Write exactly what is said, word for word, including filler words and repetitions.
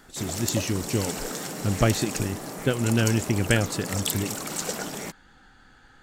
says this is your job, and basically don't want to know anything about it until it